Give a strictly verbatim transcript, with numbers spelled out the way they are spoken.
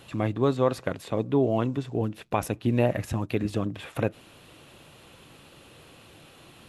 de mais duas horas, cara, só do ônibus. O ônibus passa aqui, né? São aqueles ônibus